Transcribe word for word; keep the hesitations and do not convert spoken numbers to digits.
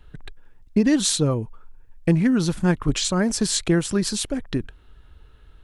It is so, and here is a fact which science has scarcely suspected.